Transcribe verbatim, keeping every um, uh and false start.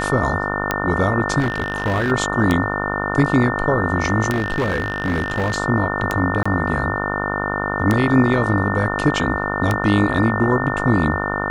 fell, without attempt at cry or scream, thinking it part of his usual play when they tossed him up to come down again. The maid in the oven of the back kitchen, not being any door between,